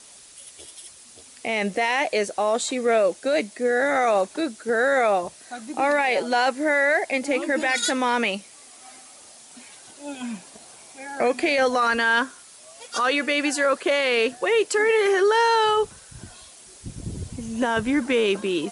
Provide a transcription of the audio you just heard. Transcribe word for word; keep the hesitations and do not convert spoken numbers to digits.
And that is all she wrote. Good girl. Good girl. All right, love her and take her back to mommy. Okay, Alana. All your babies are okay. Wait, turn it. Hello. Love your babies.